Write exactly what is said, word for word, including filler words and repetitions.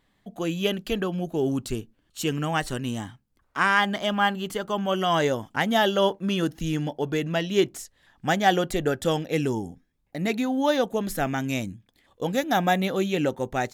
muko yien kendo muko ute. Chieng' nowacho niya, an eman gi teko moloyo, anyalo miyo thim obed maliet manyalo tedo tong' e lowo. Ne giwuoyo kuom sa mang'eny. Onge ng'ama ne oyie loko pach